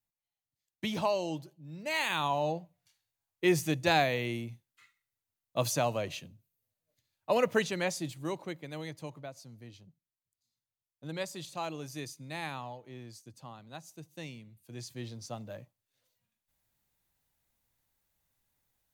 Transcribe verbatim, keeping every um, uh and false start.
Behold, now is the day of salvation. I want to preach a message real quick, and then we're going to talk about some vision. And the message title is this: Now is the time. And that's the theme for this Vision Sunday.